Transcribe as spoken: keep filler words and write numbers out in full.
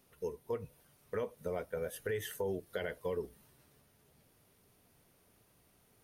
Orkhon, prop de la que després fou Karakorum.